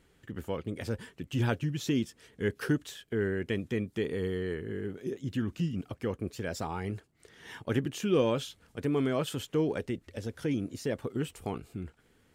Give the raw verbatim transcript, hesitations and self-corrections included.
befolkning. Altså, de har dybest set øh, købt øh, den, den, den, øh, ideologien og gjort den til deres egen. Og det betyder også, og det må man også forstå, at det, altså krigen, især på Østfronten,